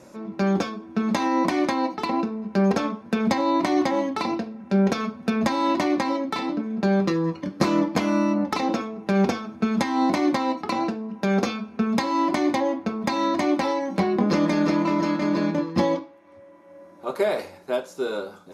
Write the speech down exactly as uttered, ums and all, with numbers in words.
Okay, that's the